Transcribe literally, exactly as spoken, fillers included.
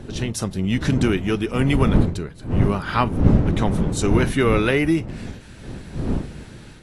to change something, you can do it. You're the only one that can do it. You have the confidence. So if you're a lady,